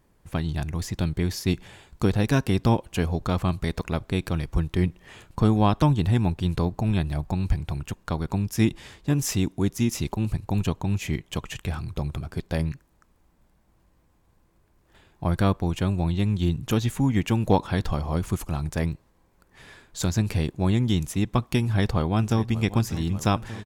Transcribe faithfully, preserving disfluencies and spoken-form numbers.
發言人盧士頓表示，具體加幾多最好交翻俾獨立機構嚟判斷。佢話當然希望見到工人有公平同足夠嘅工資，因此會支持公平工作公署作出嘅行動同埋決定。外交部長黃英賢再次呼籲中國喺台海恢復冷靜。上星期，黃英賢指北京喺台灣周邊嘅軍事演習